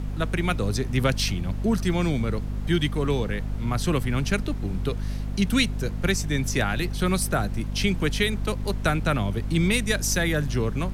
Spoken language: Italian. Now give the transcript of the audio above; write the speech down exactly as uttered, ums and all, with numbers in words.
la prima dose di vaccino. Ultimo numero, più di colore, ma solo fino a un certo punto. I tweet presidenziali sono stati cinquecentottantanove, in media sei al giorno,